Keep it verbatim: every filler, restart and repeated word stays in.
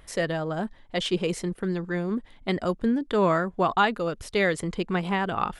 said Ella, as she hastened from the room, and opened the door while I go upstairs and take my hat off.